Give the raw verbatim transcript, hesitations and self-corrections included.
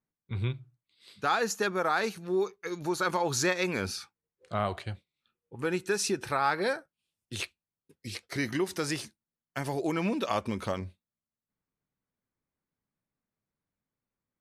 Mhm. Da ist der Bereich, wo, wo es einfach auch sehr eng ist. Ah, okay. Und wenn ich das hier trage, ich, ich kriege Luft, dass ich einfach ohne Mund atmen kann.